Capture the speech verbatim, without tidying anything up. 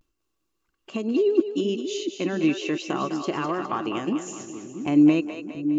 Can you each introduce yourselves to our audience and make